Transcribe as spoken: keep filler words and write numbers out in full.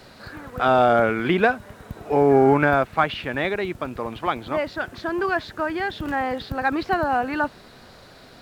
uh, lila o una faixa negra i pantalons blancs, no? Bé, són, són dues colles, una és la camisa de la lila